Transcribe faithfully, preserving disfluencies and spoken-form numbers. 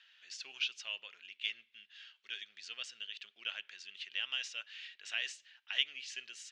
historische Zauber oder Legenden oder irgendwie sowas in der Richtung oder halt persönliche Lehrmeister. Das heißt, eigentlich sind es